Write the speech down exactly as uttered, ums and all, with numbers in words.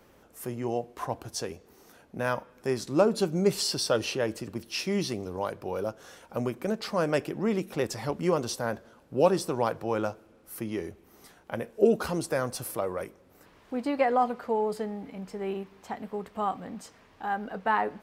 for your property. Now, there's loads of myths associated with choosing the right boiler, and we're going to try and make it really clear to help you understand what is the right boiler for you. And it all comes down to flow rate. We do get a lot of calls in, into the technical department um, about